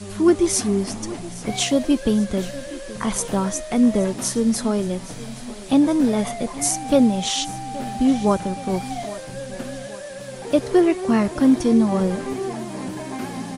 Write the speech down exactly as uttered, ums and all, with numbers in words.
food is used, it should be painted, as dust and dirt soon soil it, and unless it's finished, be waterproof. It will require continual